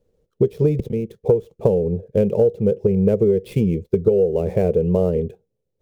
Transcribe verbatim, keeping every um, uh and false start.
which leads me to postpone and ultimately never achieve the goal I had in mind.